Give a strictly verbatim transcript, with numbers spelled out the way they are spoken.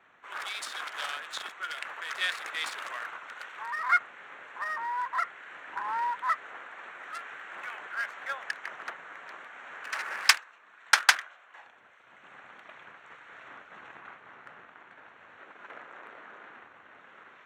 Decent, uh, it's just been a fantastic day so far. Kill him, Chris, kill him.